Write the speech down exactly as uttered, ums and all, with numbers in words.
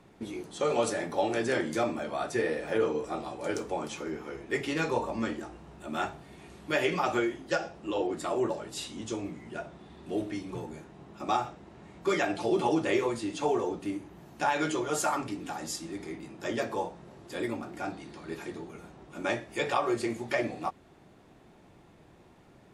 所以我成日講咧，即係而家唔係話即係喺度阿牛喺度幫佢吹噓。你見一個咁嘅人係咪啊？咩起碼佢一路走來始終如一，冇變過嘅係嘛？個人土土地好似粗魯啲，但係佢做咗三件大事呢幾年。第一個就係呢個民間電台，你睇到㗎啦，係咪？而家搞到政府雞毛鴨。